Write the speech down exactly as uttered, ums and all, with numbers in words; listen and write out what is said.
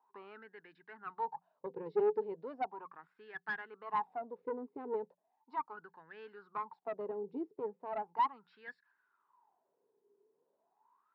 P M D B de Pernambuco, o projeto reduz a burocracia para a liberação do financiamento. De acordo com ele, os bancos poderão dispensar as garantias